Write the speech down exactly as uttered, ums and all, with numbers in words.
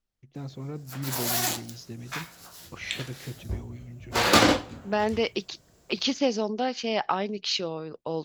Daha sonra bir bölüm bile izlemedim. Aşırı kötü bir oyuncu. Ben de iki, iki sezonda şey aynı kişi ol, ol-